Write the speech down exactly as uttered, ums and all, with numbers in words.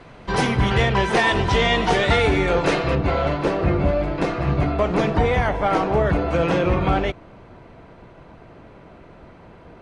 T V dinners and ginger ale. But when Pierre found work, the little money